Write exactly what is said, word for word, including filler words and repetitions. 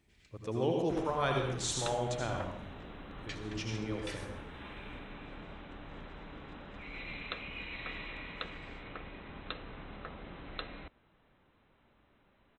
but the local pride of the small town is the genial thing.